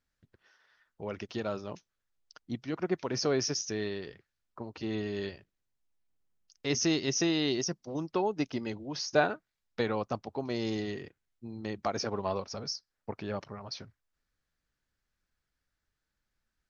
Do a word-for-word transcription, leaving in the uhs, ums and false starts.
o al que quieras, ¿no? Y yo creo que por eso es este, como que ese, ese, ese punto de que me gusta, pero tampoco me, me parece abrumador, ¿sabes? Porque lleva programación.